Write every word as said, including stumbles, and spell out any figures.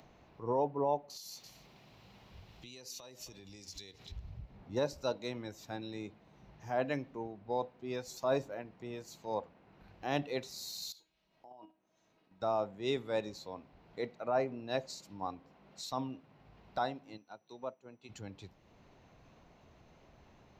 Roblox P S five's release date. Yes, the game is finally heading to both P S five and P S four, and it's on the way very soon. It arrives next month, sometime in October twenty twenty-three.